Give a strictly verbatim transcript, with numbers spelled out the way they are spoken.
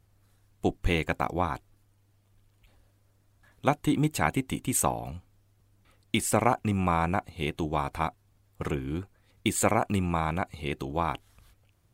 ปุพเพกตวาทลัทธิมิจฉาทิฏฐิที่สองอิสระนิมมานะเหตุวาทะหรืออิสระนิมมานะเหตุวาท